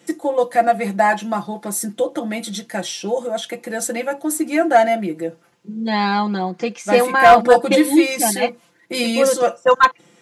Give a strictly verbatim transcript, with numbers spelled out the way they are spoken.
Se colocar, na verdade, uma roupa assim totalmente de cachorro, eu acho que a criança nem vai conseguir andar, né, amiga? Não, não. Tem que vai ser uma Vai ficar um pouco pelúcia, difícil. Né? E isso... Ser uma